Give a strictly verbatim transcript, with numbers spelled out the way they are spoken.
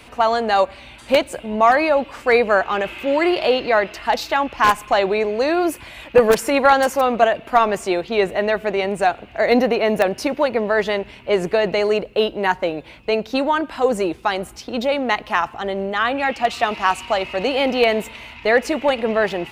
McClellan, though, hits Mario Craver on a forty-eight yard touchdown pass play. We lose the receiver on this one, but I promise you, he is in there for the end zone, or into the end zone. Two-point conversion is good. They lead eight nothing. Then Kewan Posey finds T J Metcalf on a nine yard touchdown pass play for the Indians. Their two-point conversion